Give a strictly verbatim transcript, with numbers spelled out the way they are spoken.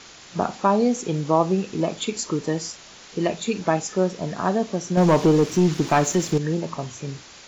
but fires involving electric scooters, electric bicycles and other personal mobility devices remain a concern.